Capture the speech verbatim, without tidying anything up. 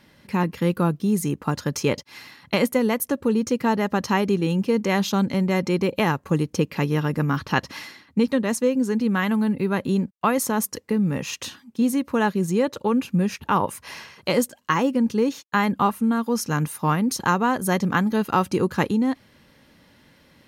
Gregor Gysi porträtiert. Er ist der letzte Politiker der Partei Die Linke, der schon in der D D R Politikkarriere gemacht hat. Nicht nur deswegen sind die Meinungen über ihn äußerst gemischt. Gysi polarisiert und mischt auf. Er ist eigentlich ein offener Russlandfreund, aber seit dem Angriff auf die Ukraine